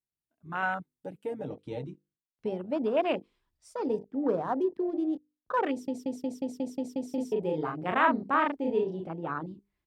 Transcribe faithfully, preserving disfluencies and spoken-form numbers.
Ma perché me lo chiedi? Per vedere se le tue abitudini corrispondono della gran parte degli italiani.